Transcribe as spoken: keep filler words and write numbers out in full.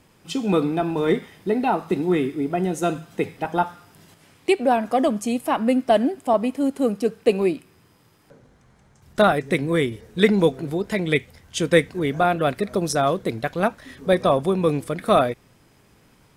Chúc mừng năm mới, lãnh đạo Tỉnh ủy, Ủy ban Nhân dân tỉnh Đắk Lắk. Tiếp đoàn có đồng chí Phạm Minh Tấn, Phó Bí thư Thường trực Tỉnh ủy. Tại Tỉnh ủy, Linh mục Vũ Thanh Lịch, Chủ tịch Ủy ban Đoàn kết Công giáo tỉnh Đắk Lắk bày tỏ vui mừng phấn khởi